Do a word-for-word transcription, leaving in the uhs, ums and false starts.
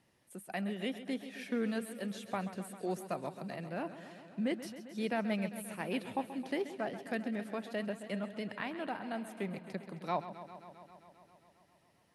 Es ist ein richtig schönes, entspanntes Osterwochenende mit jeder Menge Zeit hoffentlich, weil ich könnte mir vorstellen, dass ihr noch den ein oder anderen Streaming-Tipp gebraucht.